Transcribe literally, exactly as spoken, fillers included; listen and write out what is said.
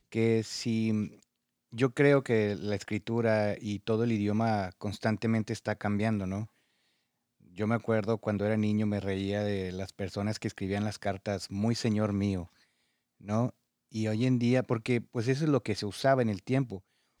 que si yo creo que la escritura y todo el idioma constantemente está cambiando, ¿no? Yo me acuerdo cuando era niño me reía de las personas que escribían las cartas muy señor mío, ¿no? Y hoy en día, porque pues eso es lo que se usaba en el tiempo.